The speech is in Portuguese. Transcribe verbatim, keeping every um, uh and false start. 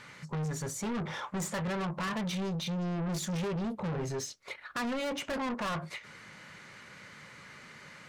coisas assim, o Instagram não para de, de me sugerir coisas. Aí eu ia te perguntar,